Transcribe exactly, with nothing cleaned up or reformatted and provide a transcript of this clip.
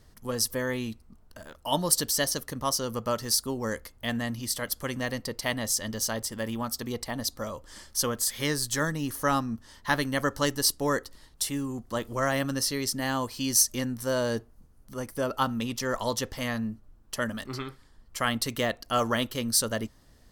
was very uh, almost obsessive compulsive about his schoolwork, and then he starts putting that into tennis and decides that he wants to be a tennis pro. So it's his journey from having never played the sport to like where I am in the series now. He's in the like the a major All Japan tournament, mm-hmm. trying to get a ranking so that he